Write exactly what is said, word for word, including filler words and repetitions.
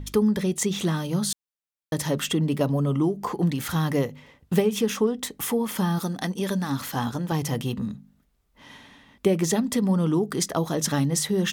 Richtung dreht sich Laios, anderthalbstündiger Monolog um die Frage, welche Schuld Vorfahren an ihre Nachfahren weitergeben. Der gesamte Monolog ist auch als reines Hörspiel